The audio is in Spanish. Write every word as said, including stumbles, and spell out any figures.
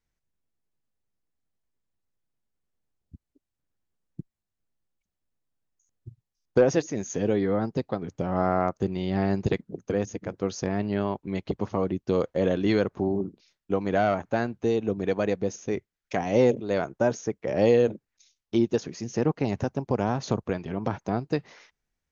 Te voy a ser sincero, yo antes cuando estaba, tenía entre trece y catorce años, mi equipo favorito era el Liverpool, lo miraba bastante, lo miré varias veces caer, levantarse, caer, y te soy sincero que en esta temporada sorprendieron bastante.